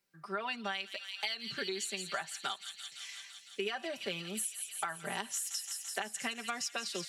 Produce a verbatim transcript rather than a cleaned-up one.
growing life and producing breast milk. The other things are rest. That's kind of our specialty.